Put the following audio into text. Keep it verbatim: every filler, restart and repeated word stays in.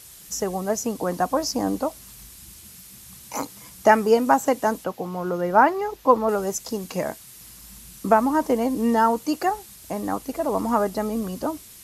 segundo el cincuenta por ciento. También va a ser tanto como lo de baño como lo de skincare. Vamos a tener náutica. En náutica lo vamos a ver ya mismito.